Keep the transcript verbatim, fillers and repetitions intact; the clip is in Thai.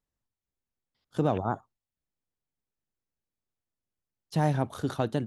คือแบบว่า ใช่ครับคือเขาจะ